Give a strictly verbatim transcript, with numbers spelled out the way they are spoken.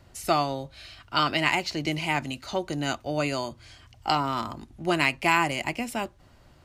So, um, and I actually didn't have any coconut oil um, when I got it. I guess I